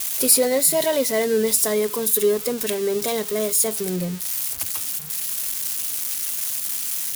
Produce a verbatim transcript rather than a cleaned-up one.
Las competiciones se realizaron en un estadio construido temporalmente en la playa Scheveningen.